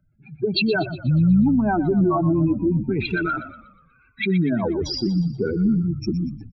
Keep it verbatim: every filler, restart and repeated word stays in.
Aceea nu mai avem la mine prin peștera și ne-au sfântă nemulțumit.